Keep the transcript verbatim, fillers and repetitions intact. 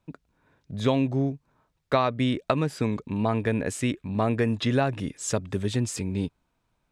ꯖꯣꯡꯒꯨ, ꯀꯥꯕꯤ ꯑꯃꯁꯨꯡ ꯃꯥꯡꯒꯟ ꯑꯁꯤ ꯃꯥꯡꯒꯟ ꯖꯤꯂꯥꯒꯤ ꯁꯕꯗꯤꯚꯤꯖꯟꯁꯤꯡꯅꯤ꯫